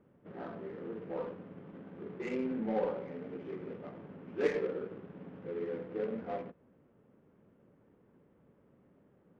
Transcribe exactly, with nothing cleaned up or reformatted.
Now, here is important. We're being more in the Ziegler company. Ziegler, really, has given company.